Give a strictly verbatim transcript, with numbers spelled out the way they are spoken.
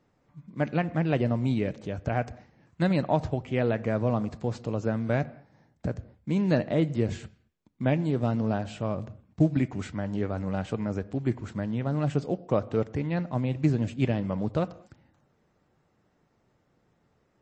Mert meg legyen a miértje. Tehát nem ilyen ad-hoc jelleggel valamit posztol az ember, tehát minden egyes megnyilvánulásod, publikus megnyilvánulásod, mert ez egy publikus megnyilvánulás, az okkal történjen, ami egy bizonyos irányba mutat,